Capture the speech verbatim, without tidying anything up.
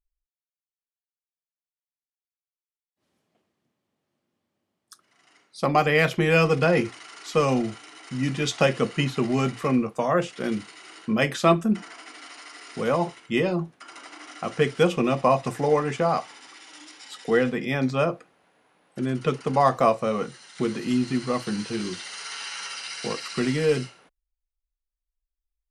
Somebody asked me the other day, so you just take a piece of wood from the forest and make something? Well, yeah. I picked this one up off the floor of the shop, squared the ends up, and then took the bark off of it with the easy roughing tool. Works pretty good.